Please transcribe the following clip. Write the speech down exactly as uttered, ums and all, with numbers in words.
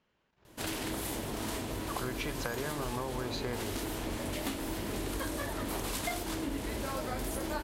Включи Царевна новые серии.